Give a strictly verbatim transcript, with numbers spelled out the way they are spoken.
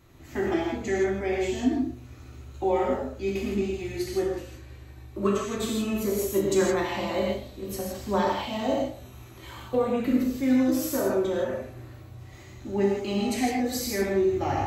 for microdermabrasion, or you can be used with, which, which means it's the derma head, it's a flat head, or you can fill the cylinder with any type of serum you'd like.